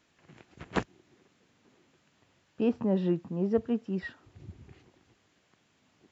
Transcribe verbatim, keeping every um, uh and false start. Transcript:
песня жить не запретишь